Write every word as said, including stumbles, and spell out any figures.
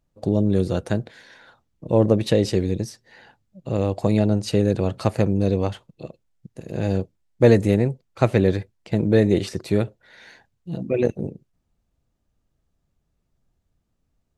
kullanılıyor zaten. Orada bir çay içebiliriz. Ee, Konya'nın şeyleri var, kafemleri var. Ee, Belediyenin kafeleri. Kendi belediye işletiyor. Ya Böyle